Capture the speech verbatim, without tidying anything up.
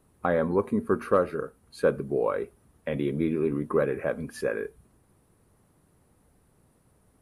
"I am looking for treasure," said the boy, and he immediately regretted having said it.